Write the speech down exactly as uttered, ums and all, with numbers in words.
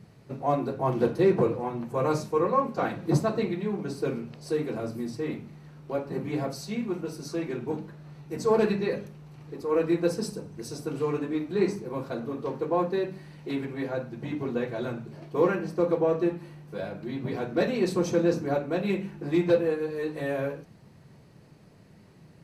on the, on the table on, for us for a long time. It's nothing new Mister Segal has been saying. What we have seen with Mister Segal's book, it's already there. It's already in the system. The system's already been placed. Ibn Khaldun talked about it. Even we had the people like Alan Torrance talk about it. Uh, we, we had many socialists, we had many leaders. Uh, uh,